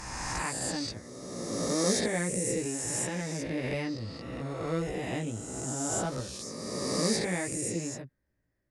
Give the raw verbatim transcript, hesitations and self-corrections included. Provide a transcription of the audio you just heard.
Center. City center has been abandoned. Any suburbs. City